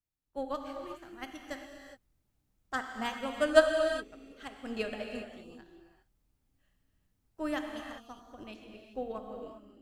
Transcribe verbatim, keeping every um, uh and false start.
กูก็แค่ไม่สามารถที่จะตัดแม็กแล้วก็เลือกอยู่กับพี่ไทยคนเดียวได้จริงๆอะกูอยากมีเขาสองคนในชีวิตกูอะมึง